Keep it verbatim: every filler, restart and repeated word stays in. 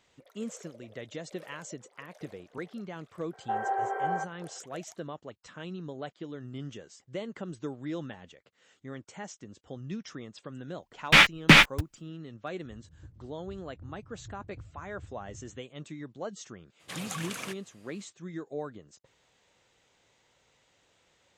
Instantly, digestive acids activate, breaking down proteins as enzymes slice them up like tiny molecular ninjas. Then comes the real magic. Your intestines pull nutrients from the milk, calcium, protein, and vitamins, glowing like microscopic fireflies as they enter your bloodstream. These nutrients race through your organs,